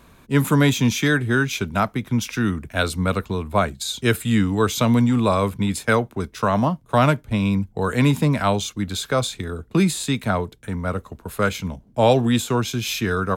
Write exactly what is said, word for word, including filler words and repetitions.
Information shared here should not be construed as medical advice. If you or someone you love needs help with trauma, chronic pain, or anything else we discuss here, please seek out a medical professional. All resources shared are